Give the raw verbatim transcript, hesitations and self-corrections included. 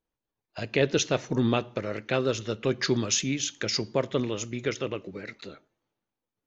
Aquest està format per arcades de totxo massís que suporten les bigues de la coberta.